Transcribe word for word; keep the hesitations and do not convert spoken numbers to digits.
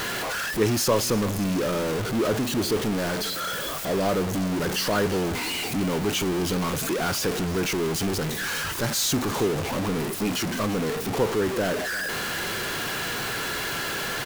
yeah, he saw some of the, uh, I think he was looking at a lot of the like tribal, you know, rituals and a lot of the Aztec rituals, and he was like, that's super cool. I'm gonna, I'm gonna incorporate that.